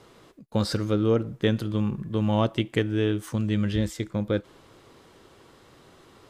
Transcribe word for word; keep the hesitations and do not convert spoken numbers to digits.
conservador dentro de, um, de uma ótica de fundo de emergência completo.